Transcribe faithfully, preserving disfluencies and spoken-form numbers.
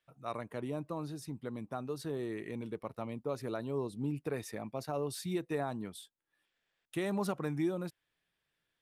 Arrancaría entonces implementándose en el departamento hacia el año dos mil trece. Han pasado siete años. ¿Qué hemos aprendido en este